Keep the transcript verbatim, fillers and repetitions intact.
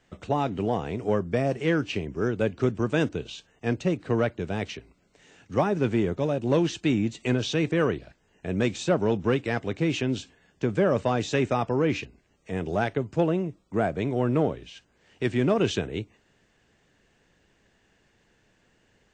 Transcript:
a clogged line or bad air chamber that could prevent this and take corrective action. Drive the vehicle at low speeds in a safe area and make several brake applications to verify safe operation and lack of pulling, grabbing, or noise. If you notice any,